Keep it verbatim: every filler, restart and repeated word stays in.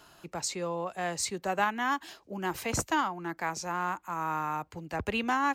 Participació eh, ciutadana, una festa a una casa a Punta Prima.